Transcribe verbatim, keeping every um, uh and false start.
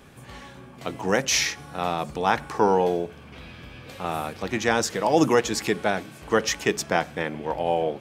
A Gretsch uh, Black Pearl, uh, like a jazz kit. All the Gretsch's kit back, Gretsch kits back then were all